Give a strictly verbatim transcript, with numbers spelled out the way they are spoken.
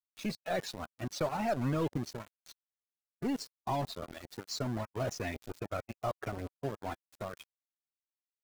She's excellent, and so I have no concerns. This also makes us somewhat less anxious about the upcoming fourth line of Starship.